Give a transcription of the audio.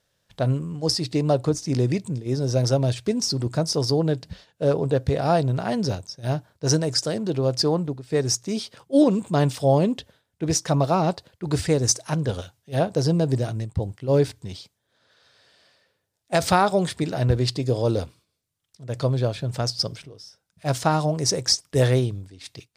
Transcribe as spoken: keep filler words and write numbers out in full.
Dann musste ich dem mal kurz die Leviten lesen und sagen, sag mal, spinnst du? Du kannst doch so nicht äh, unter P A in den Einsatz. Ja? Das sind Extremsituationen, du gefährdest dich und, mein Freund, du bist Kamerad, du gefährdest andere. Ja? Da sind wir wieder an dem Punkt, läuft nicht. Erfahrung spielt eine wichtige Rolle. Und da komme ich auch schon fast zum Schluss. Erfahrung ist extrem wichtig.